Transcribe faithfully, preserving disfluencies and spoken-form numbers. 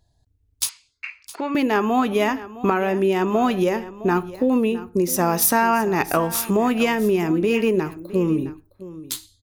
Kumi na moja mara mia moja na kumi ni sawasawa na elfu moja mia mbili na kumi.